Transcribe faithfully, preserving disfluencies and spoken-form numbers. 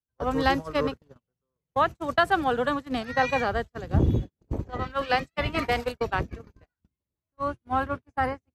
अब हम लंच करने, बहुत छोटा सा मॉल रोड है, मुझे नैनीताल का ज़्यादा अच्छा लगा। तो अब हम लोग लंच करेंगे, then will go back to hotel. तो मॉल रोड के सारे